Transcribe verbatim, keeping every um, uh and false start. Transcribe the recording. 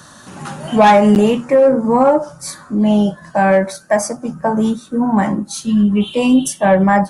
While later works make her specifically human, she retains her magic.